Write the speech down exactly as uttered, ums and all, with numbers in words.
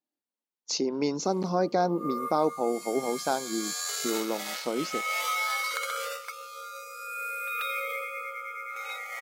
前面新開間麵包鋪，好好生意，條龍水食。